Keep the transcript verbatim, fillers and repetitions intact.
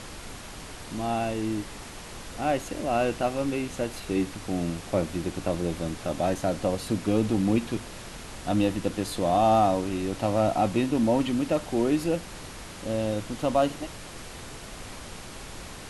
Mas, ai, sei lá, eu tava meio insatisfeito com, com a vida que eu tava levando no trabalho, sabe? Tava sugando muito a minha vida pessoal e eu tava abrindo mão de muita coisa, é, pro trabalho.